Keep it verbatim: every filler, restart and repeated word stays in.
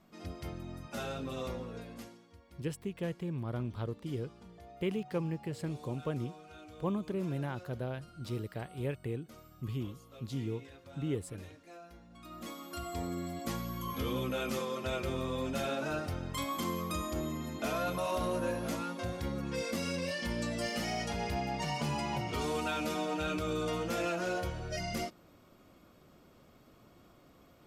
ᱡᱟᱹᱥᱛᱤ ᱠᱟᱭᱛᱮ ᱢᱟᱨᱟᱝ ᱵᱷᱟᱨᱚᱛᱤᱭᱟᱹ ᱴᱮᱞᱤᱠᱚᱢᱤᱭᱩᱱᱤᱠᱮᱥᱚᱱ ᱠᱳᱢᱯᱟᱱᱤ ᱯᱚᱱᱚᱛ ᱨᱮ ᱢᱮᱱᱟᱜ ᱟᱠᱟᱫᱟ, ᱡᱮᱞᱮᱠᱟ ᱮᱭᱟᱨᱴᱮᱞ, ᱵᱷᱤ, Jio, BSNL. Luna, luna, luna, amore. Luna, luna, luna.